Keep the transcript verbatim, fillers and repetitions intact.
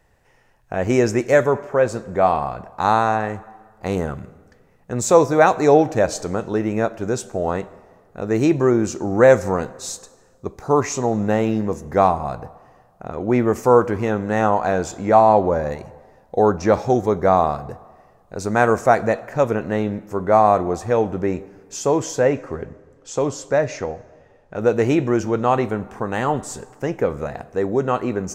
Uh, he is the ever-present God. I am. And so throughout the Old Testament, leading up to this point, uh, the Hebrews reverenced the personal name of God. Uh, we refer to Him now as Yahweh or Jehovah God. As a matter of fact, that covenant name for God was held to be so sacred, so special, uh, that the Hebrews would not even pronounce it. Think of that. They would not even